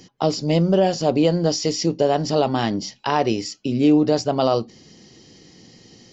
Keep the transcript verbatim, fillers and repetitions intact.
Els membres havien de ser ciutadans alemanys, aris i lliures de malaltia.